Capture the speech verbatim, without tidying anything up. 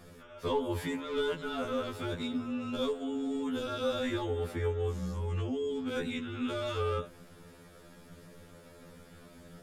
فاغفر لنا فإنه لا يغفر الذنوب إلا